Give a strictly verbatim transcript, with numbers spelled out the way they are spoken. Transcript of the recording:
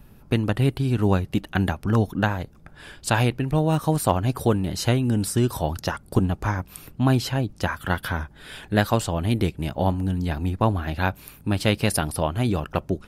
เป็นประเทศที่รวยติดอันดับโลกได้สาเหตุเป็นเพราะว่าเขาสอนให้คนเนี่ยใช้เงินซื้อของจากคุณภาพไม่ใช่จากราคาและเขาสอนให้เด็กเนี่ยออมเงินอย่างมีเป้าหมายครับไม่ใช่แค่สั่งสอนให้หยอดกระปุก